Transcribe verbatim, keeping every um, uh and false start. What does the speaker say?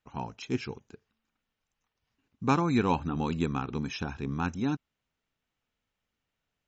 ها چه شد؟ برای راهنمایی مردم شهر مدین